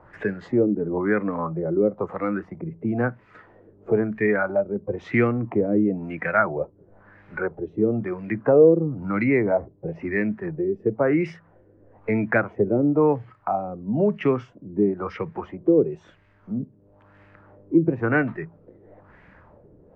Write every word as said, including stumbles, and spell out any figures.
extensión del gobierno de Alberto Fernández y Cristina frente a la represión que hay en Nicaragua. Represión de un dictador, Noriega, presidente de ese país, encarcelando a muchos de los opositores. ¿Mm? Impresionante.